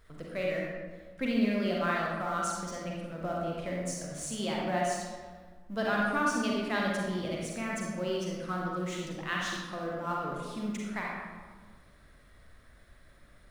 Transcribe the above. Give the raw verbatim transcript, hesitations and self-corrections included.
of the crater, pretty nearly a mile across, presenting from above the appearance of a sea at rest, but on crossing it we found it to be an expanse of waves and convolutions of ashy-colored lava with huge cracks.